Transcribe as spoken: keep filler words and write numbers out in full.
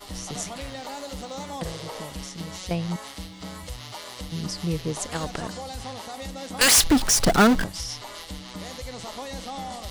familia acá, los saludamos. Shane near his elbow. Who speaks to uncles?